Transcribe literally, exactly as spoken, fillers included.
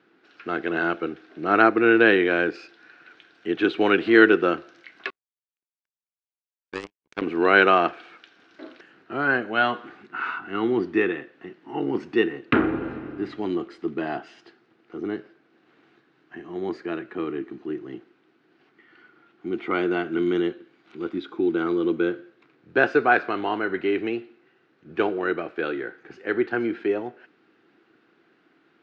Not gonna happen. Not happening today, you guys. It just won't adhere to the thing. Comes right off. Alright, well, I almost did it. I almost did it. This one looks the best, doesn't it? I almost got it coated completely. I'm gonna try that in a minute. Let these cool down a little bit. Best advice my mom ever gave me, don't worry about failure. Because every time you fail,